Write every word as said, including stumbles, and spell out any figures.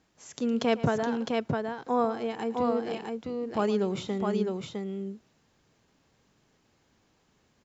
skincare product skincare product oh yeah I do oh, like yeah I do like body lotion body lotion